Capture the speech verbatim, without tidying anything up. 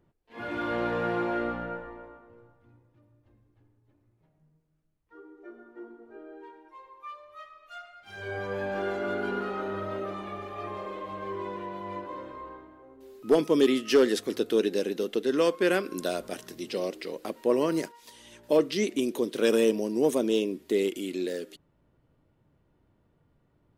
Buon pomeriggio agli ascoltatori del Ridotto dell'Opera, da parte di Giorgio Apolonia. Oggi incontreremo nuovamente il